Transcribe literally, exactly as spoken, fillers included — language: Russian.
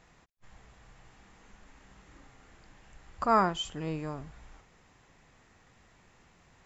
кашляю